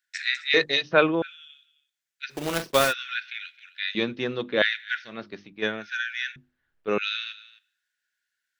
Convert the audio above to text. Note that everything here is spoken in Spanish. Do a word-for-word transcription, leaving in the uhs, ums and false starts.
E- Es algo, es como una espada de doble filo, porque yo entiendo que hay personas que sí quieren hacer el bien, pero